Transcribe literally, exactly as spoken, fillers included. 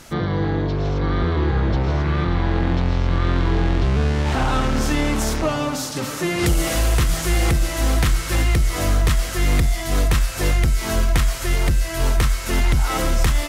How's it supposed to feel?